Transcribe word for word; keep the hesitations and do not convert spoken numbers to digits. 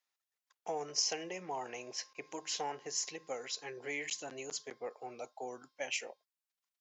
On Sunday mornings he puts on his slippers and reads the newspaper on the cold patio.